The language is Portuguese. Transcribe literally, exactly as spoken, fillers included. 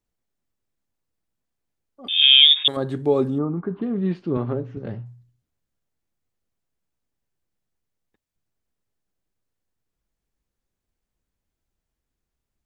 Chamar de bolinha eu nunca tinha visto antes, velho.